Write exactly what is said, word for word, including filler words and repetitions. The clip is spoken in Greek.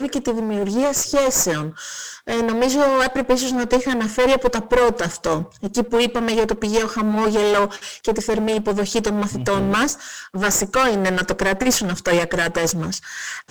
και τη δημιουργία σχέσεων. Ε, νομίζω έπρεπε ίσως να το είχα αναφέρει από τα πρώτα αυτό. Εκεί που είπαμε για το πηγαίο χαμόγελο και τη θερμή υποδοχή των μαθητών mm-hmm. μας, βασικό είναι να το κρατήσουν αυτό οι ακροατές μας.